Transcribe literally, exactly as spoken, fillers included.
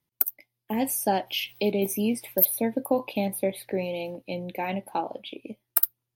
As such, it is used for cervical cancer screening in gynecology.